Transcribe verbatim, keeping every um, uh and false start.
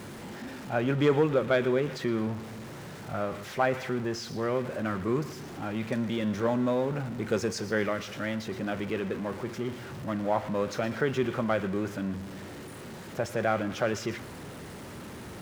Uh, you'll be able, to, by the way, to uh, fly through this world in our booth. Uh, you can be in drone mode because it's a very large terrain, so you can navigate a bit more quickly, or in walk mode. So I encourage you to come by the booth and test it out and try to see if